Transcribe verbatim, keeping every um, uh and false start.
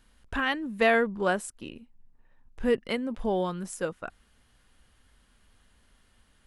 Pan Verbleski put in the pole on the sofa.